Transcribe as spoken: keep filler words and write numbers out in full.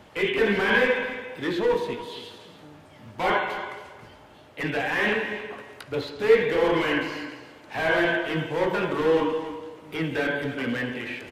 It can manage resources, but in the end, the state governments have an important role in their implementation.